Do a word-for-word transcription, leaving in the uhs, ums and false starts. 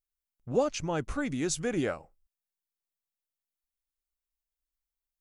Watch my previous video.